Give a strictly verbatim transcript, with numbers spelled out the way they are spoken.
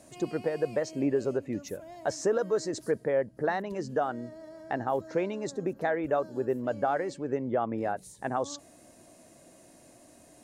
to prepare the best leaders of the future. A syllabus is prepared, planning is done, and how training is to be carried out within madaris, witin jamiyat, and how